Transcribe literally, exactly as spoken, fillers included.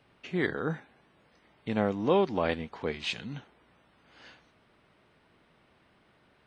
Here, in our load line equation,